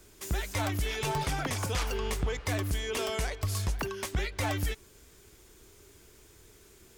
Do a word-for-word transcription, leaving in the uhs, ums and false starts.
Make I feel her, give me something. Make I feel alright. Make I feel.